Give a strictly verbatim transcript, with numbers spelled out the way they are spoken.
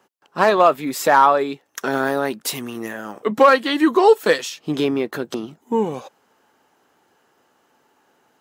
I love you, Sally. Uh, I like Timmy now. But I gave you goldfish. He gave me a cookie.